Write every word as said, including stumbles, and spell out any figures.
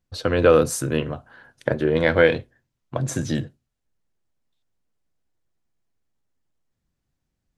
消灭掉的死命嘛，感觉应该会蛮刺激的。